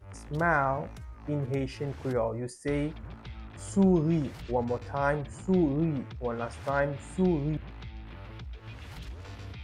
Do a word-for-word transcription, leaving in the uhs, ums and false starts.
smile in Haitian Creole, you say souris. One more time, souris. One last time, souris.